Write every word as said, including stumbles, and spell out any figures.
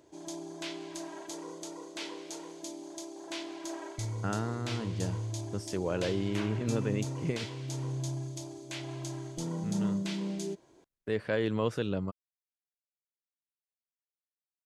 Ah, ya. Entonces igual ahí no tenéis que... No. Te dejáis el mouse en la mano.